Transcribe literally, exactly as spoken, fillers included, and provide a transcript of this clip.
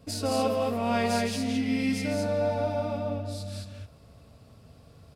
of Christ Jesus.